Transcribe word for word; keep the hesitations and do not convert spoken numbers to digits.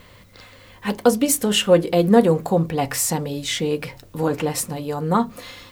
Hát az biztos, hogy egy nagyon komplex személyiség volt Lesznai Anna,